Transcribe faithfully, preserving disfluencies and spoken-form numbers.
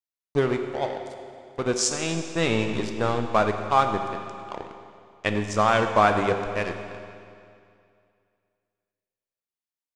clearly false, for the same thing is known by the cognitive power and desired by the appetitive.